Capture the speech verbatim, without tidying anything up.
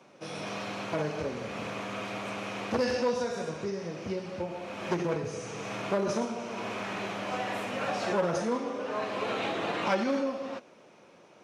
para el proyecto. Tres cosas se nos piden en el tiempo de Cuaresma. ¿Cuáles son? Oración, ayuno